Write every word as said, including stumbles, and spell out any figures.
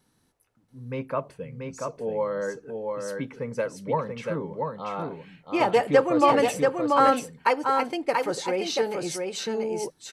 make up things, make up or things, or speak things that speak weren't things true. That weren't uh, true. Yeah, uh, there, there were moments. There were moments. Um, I, would, um, I think that frustration, I think that frustration is, too, is